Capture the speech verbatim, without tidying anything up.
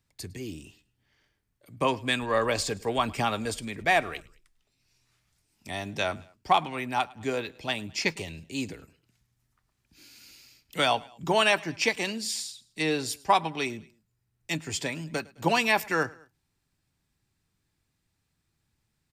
to be. Both men were arrested for one count of misdemeanor battery, and uh, probably not good at playing chicken either. Well, going after chickens is probably interesting, but going after